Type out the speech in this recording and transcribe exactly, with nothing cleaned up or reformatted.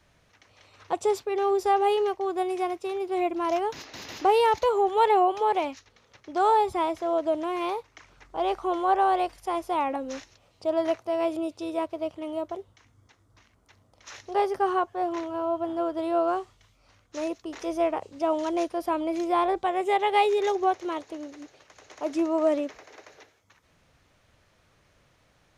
अच्छा स्पीड में घुसा है भाई, मेरे को उधर नहीं जाना चाहिए, नहीं तो हेड मारेगा भाई। यहाँ पे होमर है, होमर है, दो है शायद से, वो दोनों है, और एक होमर और एक शायद से एडम है। चलो देखते हैं गाइस, नीचे जाके देख लेंगे अपन। गाइस कहाँ पे होंगे वो बंदा, उधर ही होगा। मैं पीछे से जाऊँगा, नहीं तो सामने से जा रहा, पता चल रहा गाइस ये लोग बहुत मारते हैं अजीबो गरीब।